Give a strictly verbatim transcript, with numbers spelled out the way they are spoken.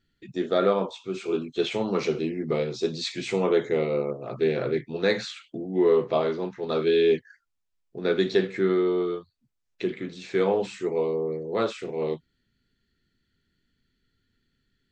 et des valeurs un petit peu sur l'éducation. Moi, j'avais eu bah, cette discussion avec, euh, avec, avec mon ex où, euh, par exemple, on avait, on avait quelques, quelques différences sur, euh, ouais, sur euh,